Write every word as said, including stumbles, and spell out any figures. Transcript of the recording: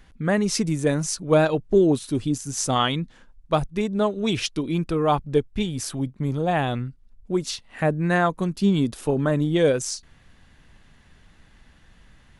Many citizens were opposed to his design, but did not wish to interrupt the peace with Milan, which had now continued for many years.